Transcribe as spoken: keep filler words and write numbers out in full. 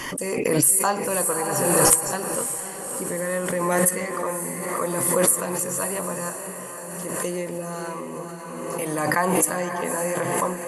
el salto, la coordinación del salto y pegar el remate con, con la fuerza necesaria para que pegue en la, en la cancha y que nadie responda.